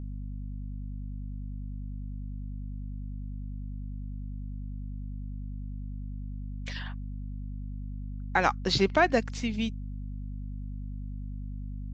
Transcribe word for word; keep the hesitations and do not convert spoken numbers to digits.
Alors, j'ai pas d'activité